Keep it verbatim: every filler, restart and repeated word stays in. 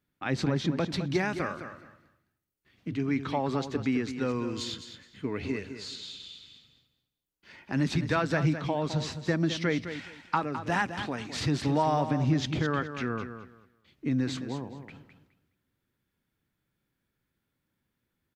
isolation, but together. And do he calls us to be as those who are his. And as he does that, he calls us to demonstrate out of that place his love and his character in this world.